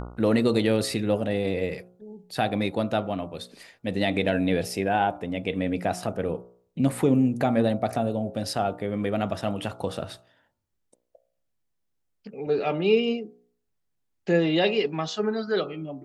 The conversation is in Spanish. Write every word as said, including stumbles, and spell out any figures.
Lo único que yo sí logré, o sea, que me di cuenta, bueno, pues me tenía que ir a la universidad, tenía que irme a mi casa, pero no fue un cambio tan impactante como pensaba, que me iban a pasar muchas cosas. A mí te diría que más o menos de lo mismo.